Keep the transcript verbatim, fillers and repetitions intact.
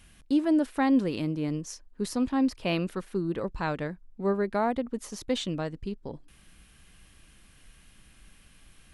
Even the friendly Indians, who sometimes came for food or powder, were regarded with suspicion by the people.